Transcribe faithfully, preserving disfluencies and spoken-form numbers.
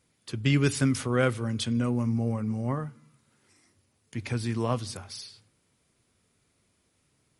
to be with him forever and to know him more and more, because he loves us.